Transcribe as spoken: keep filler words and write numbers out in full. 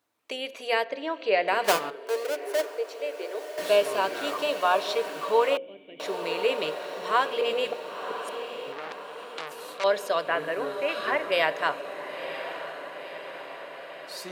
तीर्थयात्रियों के अलावा अमृतसर पिछले दिनों बैसाखी के वार्षिक घोड़े और पशु मेले में भाग लेने और सौदागरों से भर गया था।